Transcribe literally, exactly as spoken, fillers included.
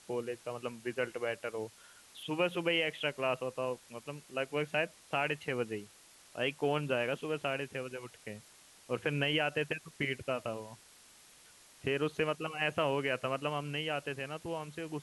College का मतलब result better हो। सुबह सुबह ही एक्स्ट्रा क्लास होता हो, मतलब लगभग शायद साढ़े छह बजे ही। भाई कौन जाएगा सुबह साढ़े छह बजे उठ के। और फिर नहीं आते थे तो पीटता था वो। फिर उससे मतलब ऐसा हो गया था, मतलब हम नहीं आते थे ना तो वो हमसे